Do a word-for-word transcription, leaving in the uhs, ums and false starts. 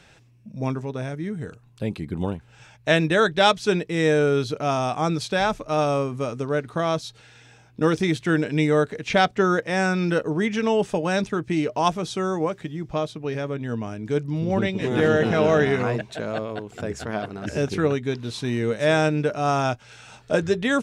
Wonderful to have you here. Thank you. Good morning. And Derek Dobson is uh, on the staff of uh, the Red Cross Northeastern New York chapter and regional philanthropy officer. What could you possibly have on your mind? Good morning, Derek. How are you? Hi, Joe. Thanks for having us. It's really good to see you. And uh, uh, the dear